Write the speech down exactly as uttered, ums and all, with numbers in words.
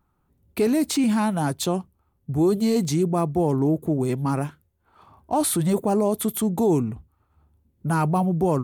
Kelechi Iheanacho bụ onye eji ịgba bọọlụ ụkwụ wee mara. Ọ sụnyekwala ọtụtụ goolu na agbambọọlụ